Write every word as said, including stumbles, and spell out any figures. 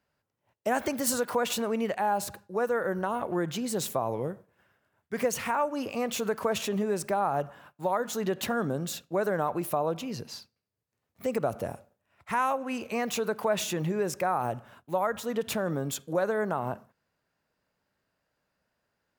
And I think this is a question that we need to ask whether or not we're a Jesus follower, because how we answer the question, who is God, largely determines whether or not we follow Jesus. Think about that. How we answer the question, who is God, largely determines whether or not